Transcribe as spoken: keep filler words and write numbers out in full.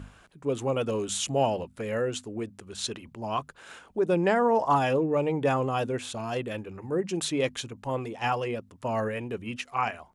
It was one of those small affairs the width of a city block, with a narrow aisle running down either side and an emergency exit upon the alley at the far end of each aisle.